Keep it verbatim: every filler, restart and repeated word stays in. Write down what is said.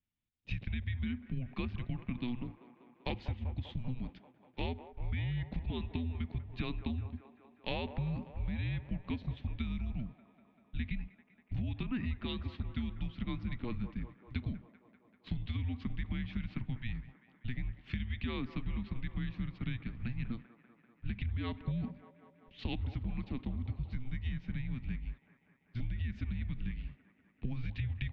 जितने भी मैं पॉडकास्ट रिकॉर्ड करता हूँ ना, आप सिर्फ उनको सुनो मत। आप, मैं खुद मानता हूँ, मैं खुद जानता हूँ, आप मेरे पॉडकास्ट को सुनते जरूर हो, लेकिन वो होता ना एक कान से सुनते हो दूसरे कान से निकाल देते हैं। देखो, सुनते तो लोग संदीप माहेश्वरी सर को भी है, लेकिन फिर भी क्या सभी लोग संदीप माहेश्वरी सर है क्या? नहीं है ना। लेकिन मैं आपको साफ से बोलना चाहता हूँ, देखो जिंदगी ऐसे नहीं बदलेगी, जिंदगी ऐसे नहीं बदलेगी। पॉजिटिविटी